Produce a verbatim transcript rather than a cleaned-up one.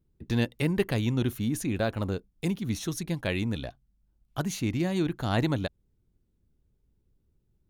റ്റിന് എന്റെ കയ്യിന്ന് ഒരു ഫീസ് ഈടാക്കണത് എനിക്ക് വിശ്വസിക്കാൻ കഴിയുന്നില്ല. അത് ശരിയായ ഒരു കാര്യമല്ല.